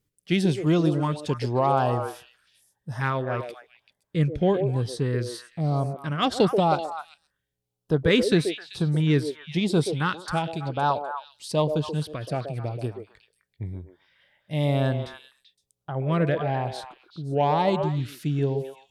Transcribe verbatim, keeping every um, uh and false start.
Jesus really wants to drive how like important this is. Um, and I also thought the basis to me is Jesus not talking about selfishness by talking about giving. Mm-hmm. And I wanted to ask, why do you feel